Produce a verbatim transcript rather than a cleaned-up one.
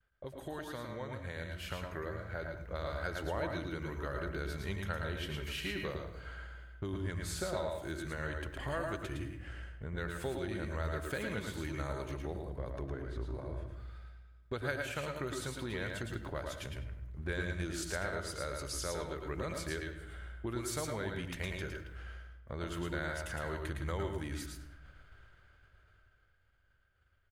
Of course, on one hand, Shankara had, uh, has widely been regarded as an incarnation of Shiva, who himself is married to Parvati, and they're fully and rather famously knowledgeable about the ways of love. But had Shankara simply answered the question, then his status as a celibate renunciate would in some way be tainted. Others would ask how he could know of these